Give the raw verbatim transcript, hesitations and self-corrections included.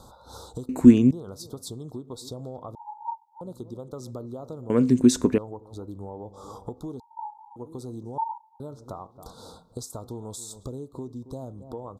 e quindi nella situazione in cui possiamo avere una che diventa sbagliata nel momento in cui scopriamo qualcosa di nuovo, oppure qualcosa di nuovo in realtà è stato uno spreco di tempo,